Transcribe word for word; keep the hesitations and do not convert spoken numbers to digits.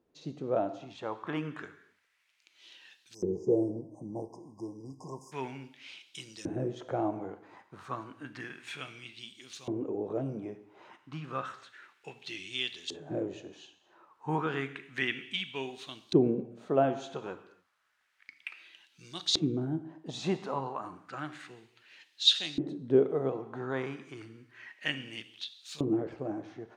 situatie zou klinken. We zijn met de microfoon in de huiskamer van de familie van Oranje, die wacht op de heer des huizes. Hoor ik Wim Ibo van Tong fluisteren. Maxima zit al aan tafel, schenkt de Earl Grey in en nipt van haar glaasje